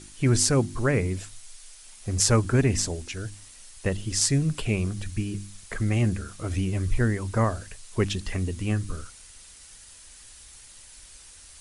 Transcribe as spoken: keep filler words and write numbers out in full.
He was so brave and so good a soldier that he soon came to be commander of the imperial guard, which attended the emperor.